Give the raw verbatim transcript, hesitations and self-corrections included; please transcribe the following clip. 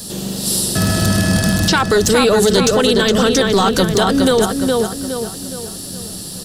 Chopper three over the twenty-nine hundred block of Dutton Mill.